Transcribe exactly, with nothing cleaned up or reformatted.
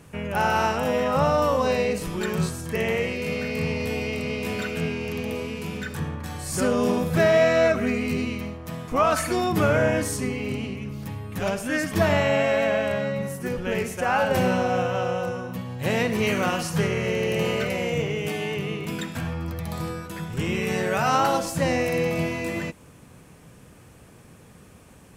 I always will stay. So ferry, cross the Mersey, 'cause this land's the place I love, and here I'll stay. Here I'll stay.